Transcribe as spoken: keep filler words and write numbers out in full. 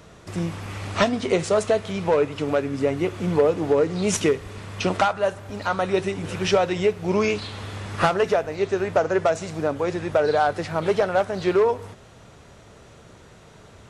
همین که احساس کرد که این واحدی که اومده میجنگه این واحد اون واحدی نیست، که چون قبل از این عملیات این تیپ شهدا یک گروهی حمله کردن، یه تعدادی برادر بسیج بودن با یه تعدادی برادر ارتش حمله کردن رفتن جلو